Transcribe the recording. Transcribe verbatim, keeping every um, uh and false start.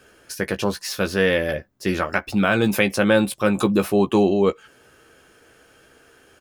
c'était quelque chose qui se faisait, tu sais, genre rapidement, là, une fin de semaine, tu prends une couple de photos.